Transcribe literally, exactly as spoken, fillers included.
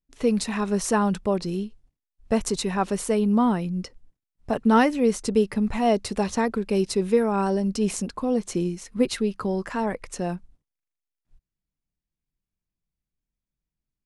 thing to have a sound body, better to have a sane mind. But neither is to be compared to that aggregate of virile and decent qualities which we call character.